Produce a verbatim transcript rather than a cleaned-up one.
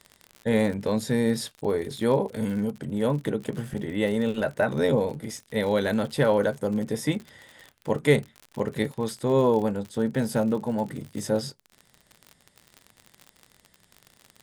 Eh, entonces, pues yo, en mi opinión, creo que preferiría ir en la tarde o, quiz- eh, o en la noche ahora actualmente sí. ¿Por qué? Porque justo, bueno, estoy pensando como que quizás